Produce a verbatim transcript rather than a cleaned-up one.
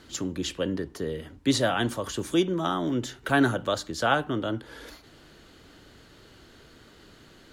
schon gespendet, äh, bis er einfach zufrieden war und keiner hat was gesagt und dann